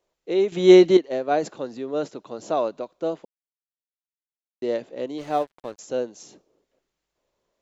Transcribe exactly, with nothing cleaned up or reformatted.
A V A did advise consumers to consult a doctor if they have any health concerns.